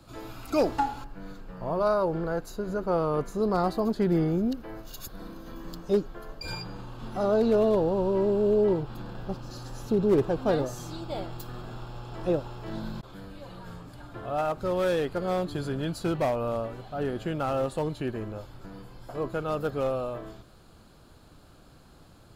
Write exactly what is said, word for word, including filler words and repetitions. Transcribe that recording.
Go！ 好了，我们来吃这个芝麻双麒麟。哎，哎呦，速度也太快了吧！吸的。哎呦。好啦，各位，刚刚其实已经吃饱了，他也去拿了双麒麟了。我有看到这个